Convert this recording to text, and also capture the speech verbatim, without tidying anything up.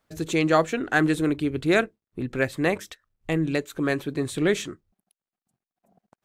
the change option. I'm just going to keep it here. We'll press next and let's commence with installation.